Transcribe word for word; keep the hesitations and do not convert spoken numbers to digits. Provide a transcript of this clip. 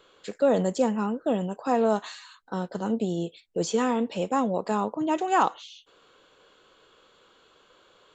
是个人的健康、个人的快乐，呃，可能比有其他人陪伴我要更加重要。